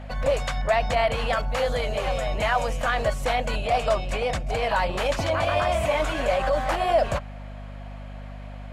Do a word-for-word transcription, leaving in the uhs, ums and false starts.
Pick, Rack Daddy, I'm feeling it. Now it's time to San Diego dip. Did I mention it? San Diego dip.